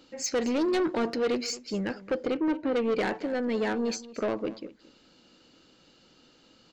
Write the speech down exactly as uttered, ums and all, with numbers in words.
Перед сверлінням отворів в стінах потрібно перевіряти на наявність проводів.